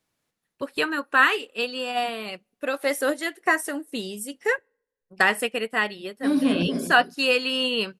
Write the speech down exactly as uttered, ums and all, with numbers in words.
Porque o meu pai, ele é professor de educação física da secretaria também, só Uhum. que ele